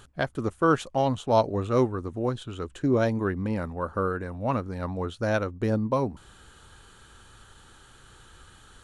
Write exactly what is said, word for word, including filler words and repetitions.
After the first onslaught was over, the voices of two angry men were heard, and one of them was that of Ben Bowman.